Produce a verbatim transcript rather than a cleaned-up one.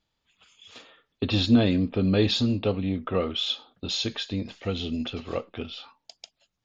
It is named for Mason W. Gross, the sixteenth president of Rutgers.